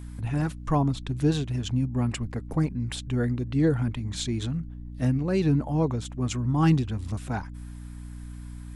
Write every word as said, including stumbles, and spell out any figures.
and have promised to visit his New Brunswick acquaintance during the deer hunting season, and late in August was reminded of the fact.